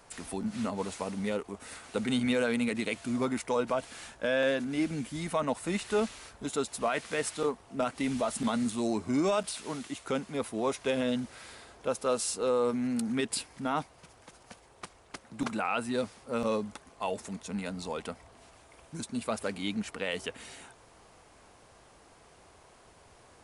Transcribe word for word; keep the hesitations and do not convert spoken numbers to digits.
gefunden, aber das war mehr, da bin ich mehr oder weniger direkt drüber gestolpert. Äh, neben Kiefer noch Fichte, ist das zweitbeste nach dem, was man so hört, und ich könnte mir vorstellen, dass das ähm, mit na, Douglasie äh, auch funktionieren sollte. Ich wüsste nicht, was dagegen spräche.